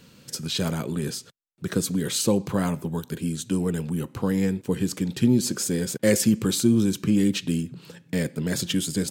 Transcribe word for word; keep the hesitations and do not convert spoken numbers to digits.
to the shout out list, because we are so proud of the work that he's doing, and we are praying for his continued success as he pursues his P H D at the Massachusetts